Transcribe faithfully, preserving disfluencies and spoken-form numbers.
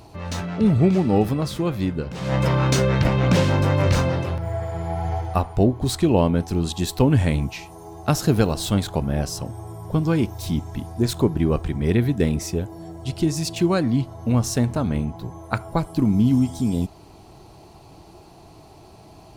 Um rumo novo na sua vida. A poucos quilômetros de Stonehenge, as revelações começam quando a equipe descobriu a primeira evidência de que existiu ali um assentamento há quatro mil e quinhentos